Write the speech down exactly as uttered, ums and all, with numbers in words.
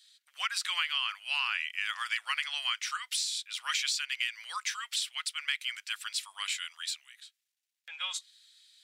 What is going on? Why? Are they running low on troops? Is Russia sending in more troops? What's been making the difference for Russia in recent weeks? And those